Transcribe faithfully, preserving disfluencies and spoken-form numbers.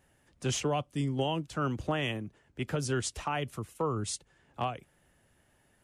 disrupt the long-term plan because they're tied for first. Uh,